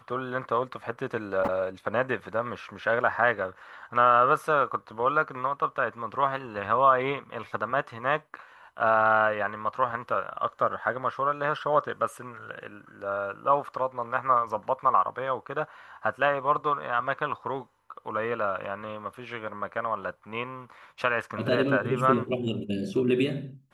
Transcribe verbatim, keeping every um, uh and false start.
تقول اللي انت قلته في حتة ال- الفنادق في ده مش مش اغلى حاجة. انا بس كنت بقول لك النقطة بتاعت مطروح اللي هو ايه الخدمات هناك. آه يعني مطروح انت اكتر حاجة مشهورة اللي هي الشواطئ، بس ال- ال- لو افترضنا ان احنا ظبطنا العربية وكده هتلاقي برضو اماكن الخروج قليلة، يعني مفيش غير مكان ولا اتنين. شارع اسكندرية فتقريبا ما تروحش في تقريبا. مطروح غير سوق ليبيا.